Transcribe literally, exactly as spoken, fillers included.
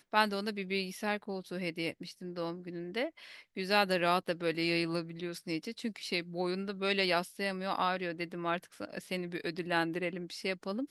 Ben de ona bir bilgisayar koltuğu hediye etmiştim doğum gününde. Güzel de rahat da böyle yayılabiliyorsun iyice. Çünkü şey boyunda böyle yaslayamıyor, ağrıyor, dedim artık sa- seni bir ödüllendirelim, bir şey yapalım.